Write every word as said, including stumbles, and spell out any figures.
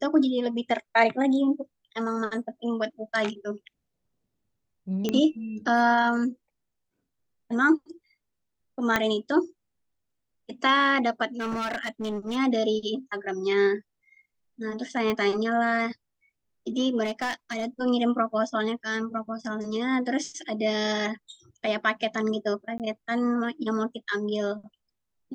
itu aku jadi lebih tertarik lagi untuk emang mantepin buat buka gitu. Hmm. Jadi um, emang kemarin itu kita dapat nomor adminnya dari Instagramnya. Nah terus tanya-tanya lah. Jadi mereka ada tuh ngirim proposalnya kan, proposalnya terus ada kayak paketan gitu, paketan yang mau kita ambil.